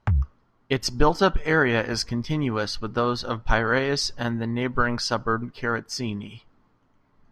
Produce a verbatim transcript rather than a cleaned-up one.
Its built-up area is continuous with those of Piraeus and the neighbouring suburb Keratsini.